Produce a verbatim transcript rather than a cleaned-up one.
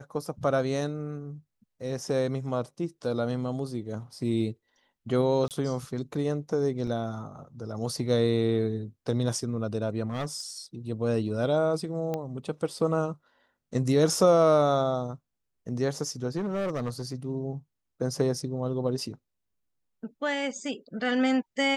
cosas para bien ese mismo artista, la misma música. Si yo soy un fiel creyente de que la, de la música eh, termina siendo una terapia más y que puede ayudar a, así como a muchas personas en diversas, en diversas situaciones, la verdad. No sé si tú pensáis así como algo parecido. Pues sí, realmente